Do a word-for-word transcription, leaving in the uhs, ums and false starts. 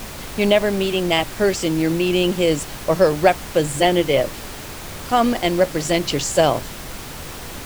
You're never meeting that person. You're meeting his or her representative. Come and represent yourself.